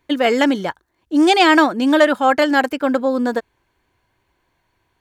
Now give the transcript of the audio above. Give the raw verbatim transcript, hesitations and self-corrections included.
വെള്ളമില്ല! ഇങ്ങനെയാണോ നിങ്ങൾ ഒരു ഹോട്ടൽ നടത്തിക്കൊണ്ടുപോകുന്നത്?